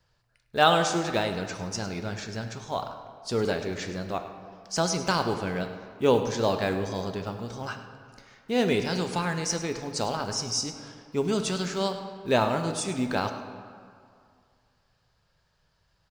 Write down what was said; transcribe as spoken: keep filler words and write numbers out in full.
两个人舒适感已经重建了一段时间之后啊，就是在这个时间段，相信大部分人又不知道该如何和对方沟通了，因为每天就发着那些味同嚼蜡的信息，有没有觉得说两个人的距离感